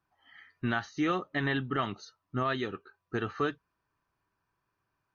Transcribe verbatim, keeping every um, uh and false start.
Nació en el Bronx, Nueva York, pero fue